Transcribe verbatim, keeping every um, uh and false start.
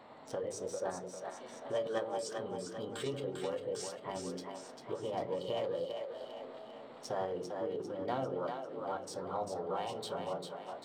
So this is um, level being drinking workers and looking at their care rate. So we, we know what, what's a normal range and what